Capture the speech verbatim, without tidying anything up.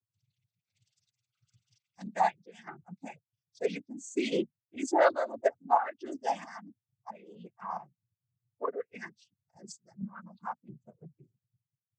And that is happening. So you can see these are a little bit larger than a um, quarter inch as the normal copies that would be.